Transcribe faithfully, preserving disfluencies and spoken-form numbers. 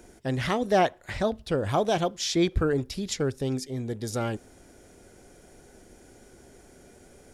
and how that helped her, how that helped shape her and teach her things in the design.